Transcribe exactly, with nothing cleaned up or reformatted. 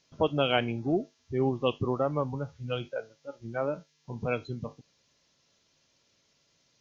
No pot negar a ningú fer ús del programa amb una finalitat determinada, com per exemple